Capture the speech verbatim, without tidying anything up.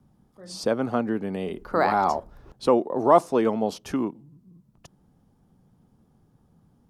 seven hundred eight. Correct. Wow. So roughly almost two.